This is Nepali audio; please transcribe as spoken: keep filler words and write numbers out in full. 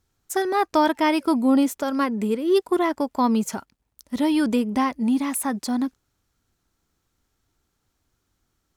असलमा तरकारीको गुणस्तरमा धेरै कुराको कमी छ, र यो देख्दा निराशाजनक